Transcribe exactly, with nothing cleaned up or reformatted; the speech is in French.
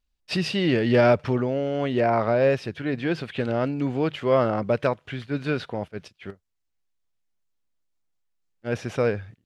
Si, si, il y a Apollon, il y a Arès, il y a tous les dieux, sauf qu'il y en a un de nouveau, tu vois, un bâtard de plus de Zeus, quoi, en fait, si tu veux. Ouais, c'est ça.